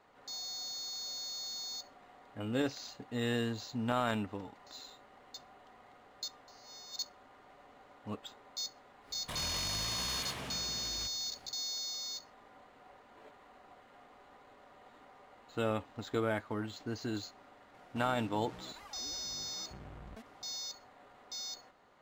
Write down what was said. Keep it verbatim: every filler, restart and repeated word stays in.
And this is nine volts. Whoops. So let's go backwards. This is nine volts.